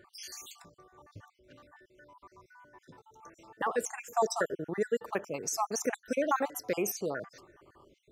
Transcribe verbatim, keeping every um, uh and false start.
Now it's going to filter really quickly, so I'm just going to put it on its base here.